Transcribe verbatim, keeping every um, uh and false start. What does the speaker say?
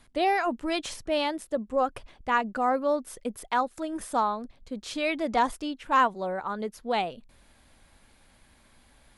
There a bridge spans the brook that gargles its elfling song to cheer the dusty traveler on its way.